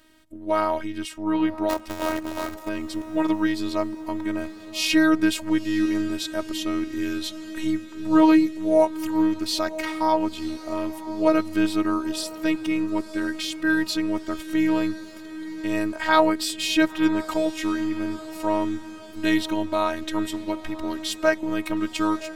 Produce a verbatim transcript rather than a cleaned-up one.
wow, he just really brought to light a lot of things. One of the reasons I'm, I'm going to share this with you in this episode is he really walked through the psychology of what a visitor is thinking, what they're experiencing, what they're feeling, and how it's shifted in the culture even from days gone by in terms of what people expect when they come to church